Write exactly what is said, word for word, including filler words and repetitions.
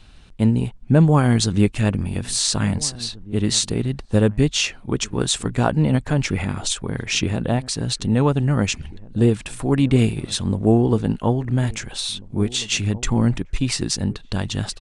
In the Memoirs of the Academy of Sciences, it is stated that a bitch which was forgotten in a country house where she had access to no other nourishment lived forty days on the wool of an old mattress, which she had torn to pieces and digested.